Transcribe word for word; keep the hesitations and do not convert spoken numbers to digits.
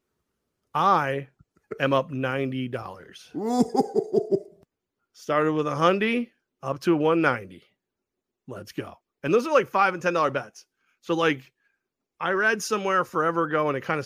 I am up ninety dollars. Started with a hundy, up to a one ninety. Let's go. And those are like five and ten dollar bets. So like I read somewhere forever ago, and it kind of